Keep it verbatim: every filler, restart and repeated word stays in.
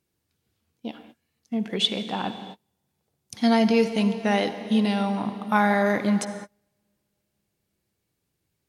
Yeah, I appreciate that. And I do think that, you know, our